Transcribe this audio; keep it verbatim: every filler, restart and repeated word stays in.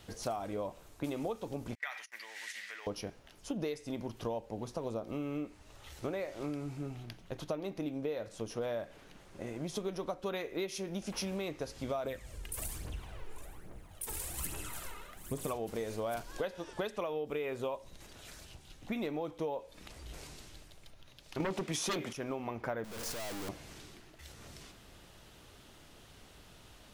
avversario, quindi è molto complicato su un gioco così veloce. Su Destiny purtroppo questa cosa mm, non è, mm, è totalmente l'inverso, cioè eh, visto che il giocatore riesce difficilmente a schivare. Questo l'avevo preso, eh questo, questo l'avevo preso, quindi è molto è molto più semplice non mancare il bersaglio.